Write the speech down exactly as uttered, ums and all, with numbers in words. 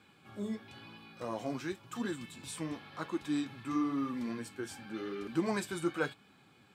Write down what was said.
où euh, ranger tous les outils. Ils sont à côté de mon espèce de, de, mon espèce de plaque.